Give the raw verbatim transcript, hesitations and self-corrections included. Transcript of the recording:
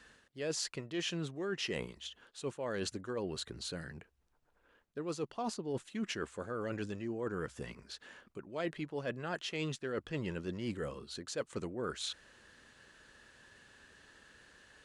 Yes, conditions were changed, so far as the girl was concerned. There was a possible future for her under the new order of things, but white people had not changed their opinion of the Negroes, except for the worse.